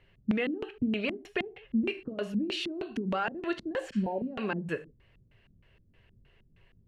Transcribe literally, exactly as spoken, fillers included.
مےٚ لوگ T V یس پٮ۪ٹھ دی کاسبی شو دُبارٕ وٕچھنس واریاہ مزٕ